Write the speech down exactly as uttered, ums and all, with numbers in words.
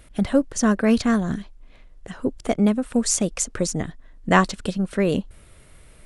and hope is our great ally, the hope that never forsakes a prisoner, that of getting free.